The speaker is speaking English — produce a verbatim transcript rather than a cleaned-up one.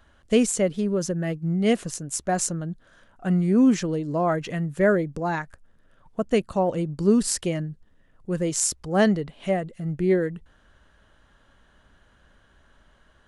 They said he was a magnificent specimen, unusually large and very black, what they call a blue skin, with a splendid head and beard.